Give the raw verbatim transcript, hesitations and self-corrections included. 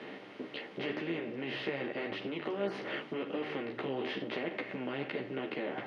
Jacqueline, Michelle and Nicholas were often called Jack, Mike and Nokia.